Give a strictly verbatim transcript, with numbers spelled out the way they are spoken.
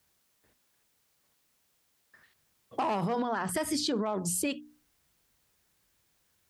Ó, vamos lá. Você assistiu Round Six?